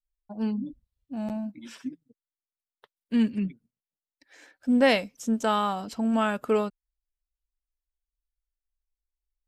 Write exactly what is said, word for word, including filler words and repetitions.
응. 어, 응, 응. 근데 진짜 정말 그런